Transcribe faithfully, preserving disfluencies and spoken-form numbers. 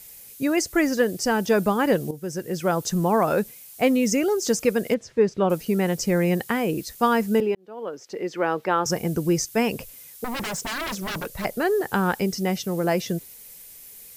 U S President uh, Joe Biden will visit Israel tomorrow, and New Zealand's just given its first lot of humanitarian aid, five million dollars to Israel, Gaza and the West Bank. Well, with us now is Robert Patman, uh, International Relations.